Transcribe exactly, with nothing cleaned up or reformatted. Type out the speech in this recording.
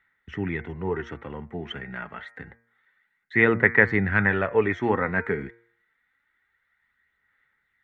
suljetun nuorisotalon puuseinää vasten. Sieltä käsin hänellä oli suora näköyhteys.